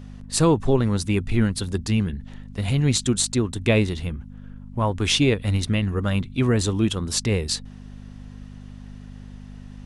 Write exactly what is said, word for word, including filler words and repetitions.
So appalling was the appearance of the demon that Henry stood still to gaze at him, while Bashir and his men remained irresolute on the stairs.